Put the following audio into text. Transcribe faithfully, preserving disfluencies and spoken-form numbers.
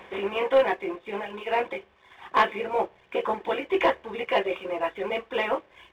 seguimiento en atención al migrante. Afirmó que con políticas públicas de generación de empleo